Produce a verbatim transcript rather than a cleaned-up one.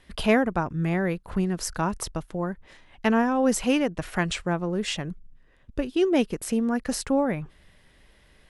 cared about Mary, Queen of Scots, before, and I always hated the French Revolution. But you make it seem like a story."